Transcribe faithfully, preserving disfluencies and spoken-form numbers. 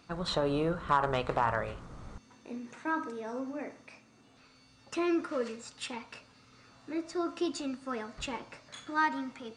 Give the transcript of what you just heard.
I will show you how to make a battery. And probably it'll work. Time code is check. Metal kitchen foil check. Blotting paper